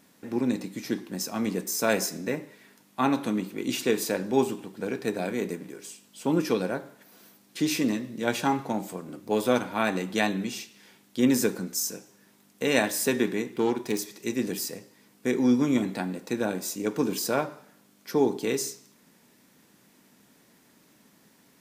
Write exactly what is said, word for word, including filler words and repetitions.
Burun eti küçültmesi ameliyatı sayesinde anatomik ve işlevsel bozuklukları tedavi edebiliyoruz. Sonuç olarak kişinin yaşam konforunu bozar hale gelmiş geniz akıntısı, eğer sebebi doğru tespit edilirse ve uygun yöntemle tedavisi yapılırsa çoğu kez